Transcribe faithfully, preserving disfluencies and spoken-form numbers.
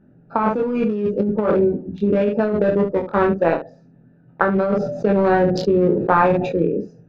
Possibly these important Judaico-biblical concepts are most similar to five trees.